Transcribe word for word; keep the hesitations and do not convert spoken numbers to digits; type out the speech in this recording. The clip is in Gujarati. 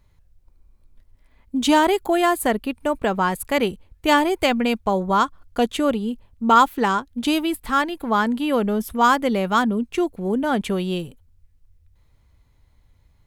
જ્યારે કોઈ આ સર્કિટનો પ્રવાસ કરે ત્યારે તેમણે પૌઆ, કચોરી, બાફલા જેવી સ્થાનિક વાનગીઓનો સ્વાદ લેવાનું ચૂકવું ન જોઈએ.